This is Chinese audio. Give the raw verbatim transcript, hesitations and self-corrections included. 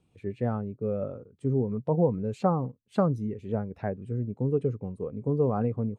也是这样一个，就是我们包括我们的上上级也是这样一个态度，就是你工作就是工作，你工作完了以后你